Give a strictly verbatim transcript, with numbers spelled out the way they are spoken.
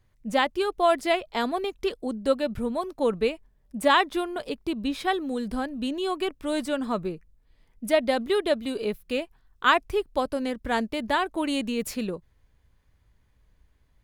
জাতীয় পর্যায়ে এমন একটি উদ্যোগে ভ্রমণ করবে, যার জন্য একটি বিশাল মূলধন বিনিয়োগের প্রয়োজন হবে, যা ডাব্লিউডাব্লিউএফকে আর্থিক পতনের প্রান্তে দাঁড় করিয়ে দিয়েছিল।